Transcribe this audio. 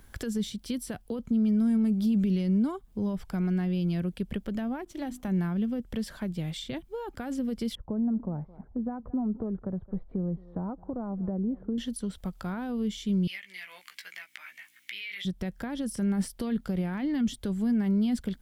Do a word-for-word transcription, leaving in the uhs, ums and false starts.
как-то защититься от неминуемой гибели, но ловкое мановение руки преподавателя останавливает происходящее. Вы оказываетесь в школьном классе. За окном только распустилась сакура, а вдали слышится успокаивающий мерный рокот водопада. Пережитое кажется настолько реальным, что вы на несколько